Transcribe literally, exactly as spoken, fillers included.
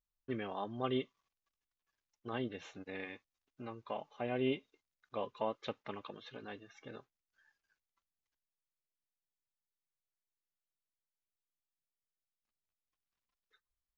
ニメはあんまりないですね。なんか流行りが変わっちゃったのかもしれないですけど。